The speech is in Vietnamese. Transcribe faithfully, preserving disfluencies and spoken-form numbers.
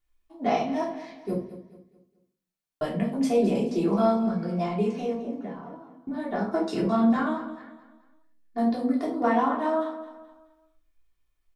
Đản á, dù bệnh nó cũng sẽ dễ chịu hơn mà người nhà đi theo giúp đỡ, nó đỡ khó chịu hơn đó, nên tôi mới tính qua đó đó.